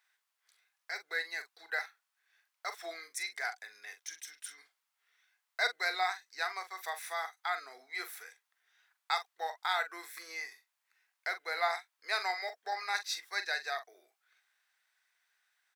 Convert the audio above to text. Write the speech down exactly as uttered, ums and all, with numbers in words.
Egbe nye kuɖa. Eƒo ŋdi ga ene tututu. Egbe la yame ƒe fafa anɔ wuieve. Akpɔ aɖo vie. Egbe la mianɔ mɔ kpɔm na tsi ƒe dzadza o.